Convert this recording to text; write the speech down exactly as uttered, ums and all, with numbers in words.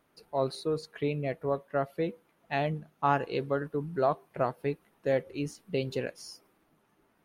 also screen network traffic and are able to block traffic that is dangerous.